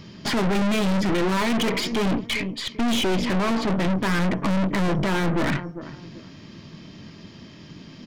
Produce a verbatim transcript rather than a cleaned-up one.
Remains of a large extinct species have also been found on Aldabra.